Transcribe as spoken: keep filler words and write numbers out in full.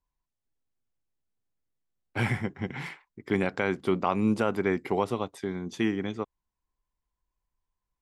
그 약간 좀 남자들의 교과서 같은 책이긴 해서